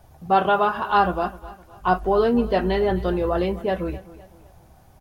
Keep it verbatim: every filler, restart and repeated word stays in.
barra baja Arba, apodo en internet de Antonio Valencia Ruiz.